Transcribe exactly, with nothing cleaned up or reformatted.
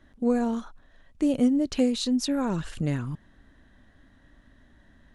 Well, the invitations are off now.